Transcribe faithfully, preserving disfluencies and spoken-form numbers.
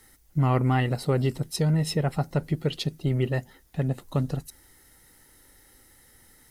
Ma ormai la sua agitazione si era fatta più percettibile per le contrazioni.